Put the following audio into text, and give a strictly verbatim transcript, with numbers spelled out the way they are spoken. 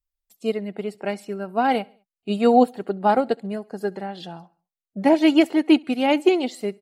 Растерянно переспросила Варя, ее острый подбородок мелко задрожал. «Даже если ты переоденешься,